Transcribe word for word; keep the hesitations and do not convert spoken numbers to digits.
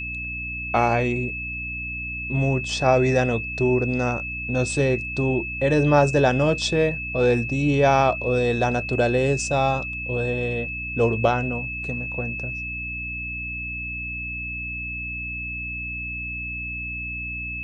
hay mucha vida nocturna. No sé, ¿tú eres más de la noche o del día o de la naturaleza o de lo urbano? ¿Qué me cuentas?